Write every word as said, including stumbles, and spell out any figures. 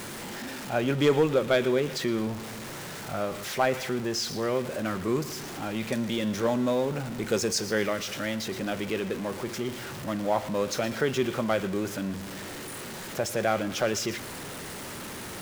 Uh, you'll be able, to, by the way, to uh, fly through this world in our booth. Uh, you can be in drone mode because it's a very large terrain, so you can navigate a bit more quickly, or in walk mode. So I encourage you to come by the booth and test it out and try to see if